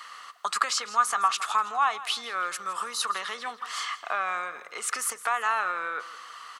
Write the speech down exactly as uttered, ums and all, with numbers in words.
En tout cas, chez moi, ça marche trois mois et puis euh, je me rue sur les rayons. Euh, est-ce que c'est pas là euh,